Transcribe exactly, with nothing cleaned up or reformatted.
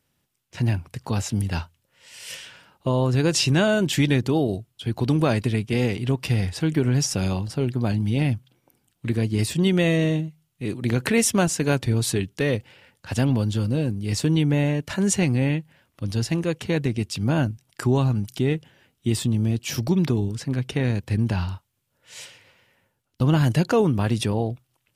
찬양 듣고 왔습니다. 어, 제가 지난 주일에도 저희 고등부 아이들에게 이렇게 설교를 했어요. 설교 말미에 우리가 예수님의, 우리가 크리스마스가 되었을 때 가장 먼저는 예수님의 탄생을 먼저 생각해야 되겠지만 그와 함께 예수님의 죽음도 생각해야 된다. 너무나 안타까운 말이죠.